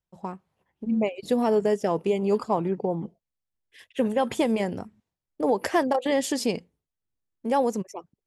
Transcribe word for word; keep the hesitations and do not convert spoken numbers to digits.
话，你每一句话都在狡辩，你有考虑过吗？什么叫片面呢？那我看到这件事情，你让我怎么想？